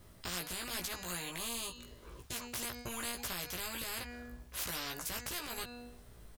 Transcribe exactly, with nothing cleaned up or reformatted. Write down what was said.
आगे माझ्या भयणी इतले उणे खायत रावल्यार फ्राक जातलें मगो.